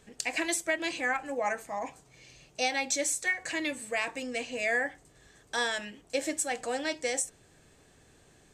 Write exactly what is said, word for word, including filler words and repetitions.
I kind of spread my hair out in a waterfall, and I just start kind of wrapping the hair. Um, if it's like going like this,